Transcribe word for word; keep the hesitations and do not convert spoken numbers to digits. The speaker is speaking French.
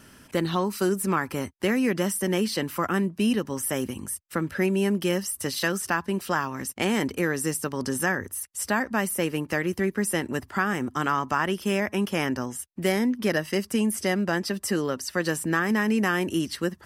Then Whole Foods Market. They're your destination for unbeatable savings. From premium gifts to show-stopping flowers and irresistible desserts. Start by saving thirty-three percent with Prime on all body care and candles. Then get a fifteen stem bunch of tulips for just nine ninety-nine each with